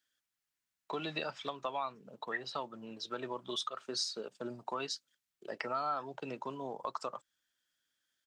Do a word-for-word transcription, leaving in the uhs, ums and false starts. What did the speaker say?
كل دي افلام طبعا كويسه، وبالنسبه لي برضو سكارفيس فيلم كويس، لكن انا ممكن يكونوا اكتر